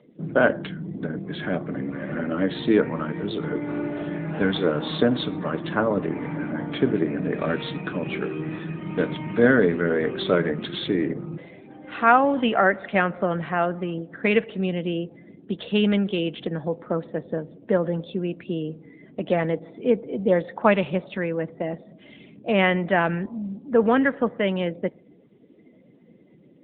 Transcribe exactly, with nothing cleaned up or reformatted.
effect that is happening there, and I see it when I visit it. There's a sense of vitality and activity in the arts and culture that's very, very exciting to see. How the Arts Council and how the creative community became engaged in the whole process of building Q E P. Again, it's it, it, there's quite a history with this. And um, the wonderful thing is that